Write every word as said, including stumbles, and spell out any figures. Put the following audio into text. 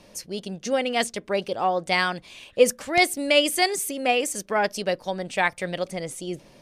This week, and joining us to break it all down is Chris Mason. C-Mace is brought to you by Coleman Tractor, Middle Tennessee's